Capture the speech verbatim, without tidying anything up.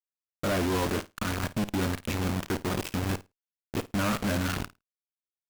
but I will this time. I think you understand what I'm tribulation is. If not, then